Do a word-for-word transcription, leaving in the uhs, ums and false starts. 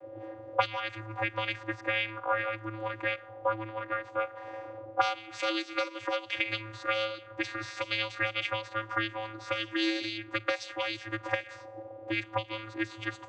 Otherwise, if we paid money for this game, I, I wouldn't want to get, I wouldn't want to go for it. Um, so as developers Rival Kingdoms, uh, this was something else we had a chance to improve on. So really, the best way to detect these problems is to just